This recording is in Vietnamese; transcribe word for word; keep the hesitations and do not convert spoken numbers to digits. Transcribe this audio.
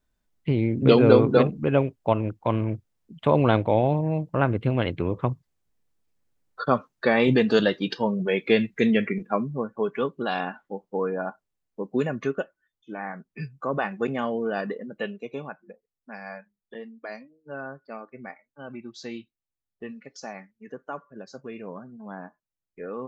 Thì bây Đúng giờ đúng đúng. bên bên ông còn còn chỗ ông làm có có làm về thương mại điện tử không? Không, cái bên tôi là chỉ thuần về kênh kinh doanh truyền thống thôi. Hồi trước là hồi hồi, ờ, hồi cuối năm trước á, là có bàn với nhau là để mà trình cái kế hoạch để mà lên bán ờ, cho cái mảng ờ, bê hai xê trên các sàn như TikTok hay là Shopee rồi á, nhưng mà kiểu